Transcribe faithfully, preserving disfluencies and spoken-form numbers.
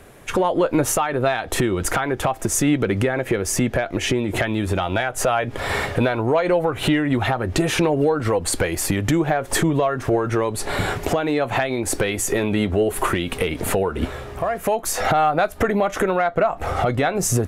Electrical outlet in the side of that too. It's kind of tough to see, but again, if you have a C PAP machine, you can use it on that side. And then right over here, you have additional wardrobe space. So you do have two large wardrobes, plenty of hanging space in the Wolf Creek eight forty. All right, folks, uh, that's pretty much going to wrap it up. Again, this is a